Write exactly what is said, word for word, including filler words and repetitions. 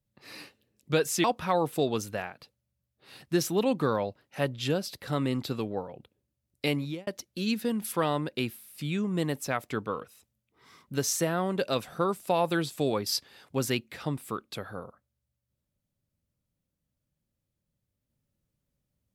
But see, how powerful was that? This little girl had just come into the world, and yet even from a few minutes after birth, the sound of her father's voice was a comfort to her.